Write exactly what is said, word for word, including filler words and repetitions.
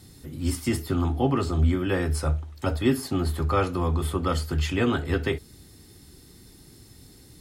естественным образом является ответственностью каждого государства-члена этой